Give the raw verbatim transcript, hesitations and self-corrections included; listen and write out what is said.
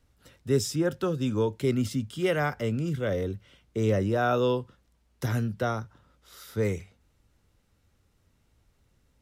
De cierto os digo que ni siquiera en Israel he hallado tanta fe.